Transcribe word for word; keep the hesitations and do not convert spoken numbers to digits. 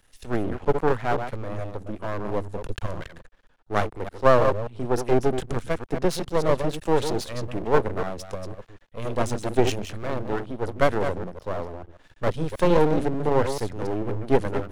three. Hooker had command of the Army of the Potomac. Like McClellan, he was able to perfect the discipline of his forces and to organize them, and as a division commander, he was better than McClellan, but he failed even more signally when given a